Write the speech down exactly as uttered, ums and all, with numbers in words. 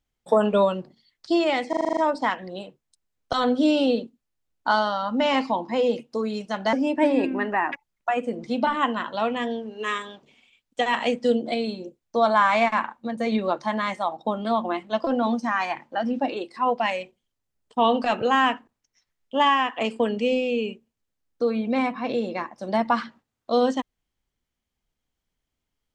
คนโดนพี่อะชอบฉากนี้ตอนที่เอ่อแม่ของพระเอกตุยจำได้ที่พอืระเอกมันแบมบไปถึงที่บ้านอะแล้วนางนางจะไอจุนไอตัวร้ายอะมันจะอยู่กับทนายสองคนนึกออกไหมแล้วก็น้องชายอะแล้วที่พระเอกเข้าไปพร้อมกับลากลากไอคนที่ตุยแม่พระเอกอะจำได้ปะเออ